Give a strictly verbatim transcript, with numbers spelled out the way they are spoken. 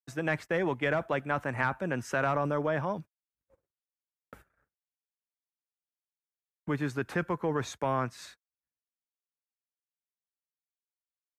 the next day will get up like nothing happened and set out on their way home. Which is the typical response